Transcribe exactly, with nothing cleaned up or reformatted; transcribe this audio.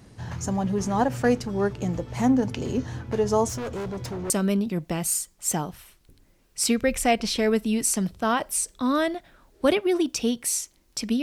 Someone who's not afraid to work independently, but is also able to summon your best self. Super excited to share with you some thoughts on what it really takes to be